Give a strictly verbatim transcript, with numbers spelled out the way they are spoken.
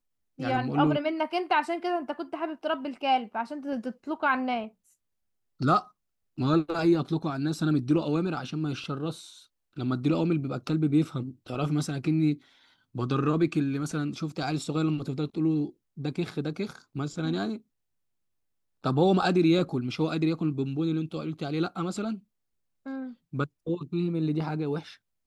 يعني يعني بقول له الامر منك انت، عشان كده انت كنت حابب تربي الكلب عشان تت- تطلقه على الناس. لا، ما ولا اي اطلقه على الناس، انا مديله اوامر عشان ما يتشرس. لما اديله اوامر بيبقى الكلب بيفهم. تعرف مثلا كني بدربك، اللي مثلا شفت عيل الصغير لما تفضل تقول له ده كخ ده كخ مثلا مم. يعني. طب هو ما قادر ياكل، مش هو قادر ياكل البونبوني اللي انت قلت عليه لا مثلا، مم. بس هو فهم اللي دي حاجه وحشه.